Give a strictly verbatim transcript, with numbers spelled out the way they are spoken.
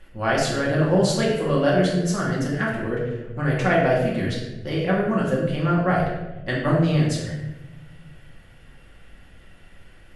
Why, sir, I had a whole slate full of letters and signs, and afterward, when I tried by figures, they every one of them came out right, and brung the answer.